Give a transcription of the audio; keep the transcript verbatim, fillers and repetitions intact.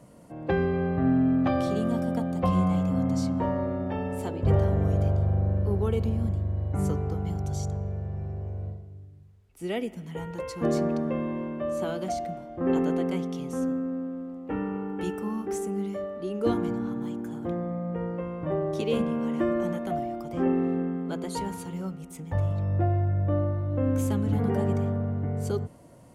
霧がかかった境内で私は寂れた思い出に溺れるようにそっと目を閉じた。ずらりと並んだ提灯と騒がしくも暖かい喧騒、鼻孔をくすぐるりんご飴の甘い香り、きれいに笑うあなたの横で私はそれを見つめている。草むらの陰でそっと